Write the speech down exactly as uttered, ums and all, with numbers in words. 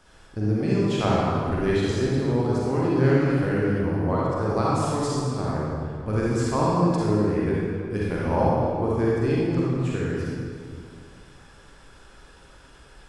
In the male child, predaceous interval is ordinarily fairly normal and lasts for some time, but it is commonly terminated, if at all, with the attainment of maturity.